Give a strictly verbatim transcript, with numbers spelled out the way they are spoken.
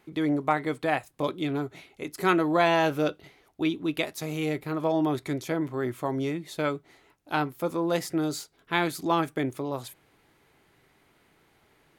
doing A Bag of Death, but, you know, it's kind of rare that we, we get to hear kind of almost contemporary from you. So um, for the listeners, how's life been for the last